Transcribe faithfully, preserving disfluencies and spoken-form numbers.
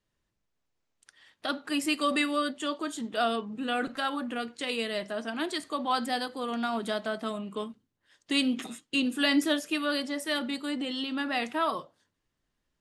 तब किसी को भी वो जो कुछ ब्लड का वो ड्रग चाहिए रहता था ना, जिसको बहुत ज्यादा कोरोना हो जाता था उनको। तो इन इन्फ्लुएंसर्स की वजह से अभी कोई दिल्ली में बैठा हो